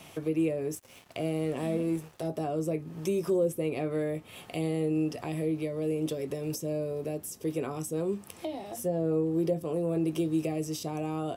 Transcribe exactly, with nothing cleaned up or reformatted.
videos, and I thought that was like the coolest thing ever, and I heard y'all really enjoyed them, so that's freaking awesome. Yeah. So we definitely wanted to give you guys a shout out